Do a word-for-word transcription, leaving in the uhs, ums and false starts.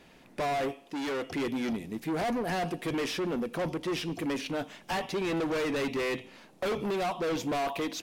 by the European Union. If you hadn't had the Commission and the Competition Commissioner acting in the way they did, opening up those markets,